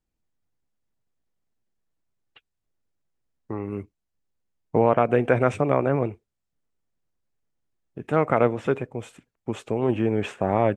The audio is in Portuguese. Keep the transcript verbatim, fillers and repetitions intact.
Hum. O horário é internacional, né, mano? Então, cara, você tem cos- costume de ir no estádio?